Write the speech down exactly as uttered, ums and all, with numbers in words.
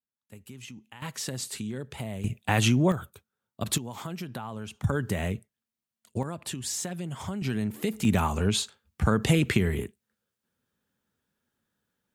that gives you access to your pay as you work, up to one hundred dollars per day or up to seven hundred fifty dollars per pay period.